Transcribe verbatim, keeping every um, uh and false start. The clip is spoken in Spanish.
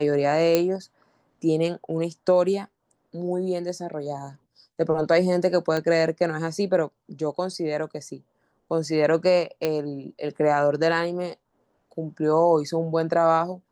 mayoría de ellos tienen una historia muy bien desarrollada. De pronto hay gente que puede creer que no es así, pero yo considero que sí. Considero que el, el creador del anime cumplió o hizo un buen trabajo